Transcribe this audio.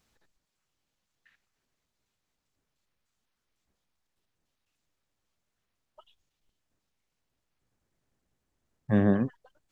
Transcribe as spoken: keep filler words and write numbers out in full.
हम्म।